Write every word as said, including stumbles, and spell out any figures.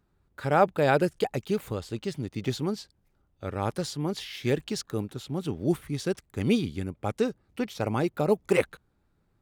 خراب قیادت کہ اکہ فیصلہٕ کس نتیجس منٛز راتس منٛز شیئر کس قیمتس منٛز وُہ فی صد کمی ینہٕ پتہٕ تُج سرمایہ کارو کرٛیکھ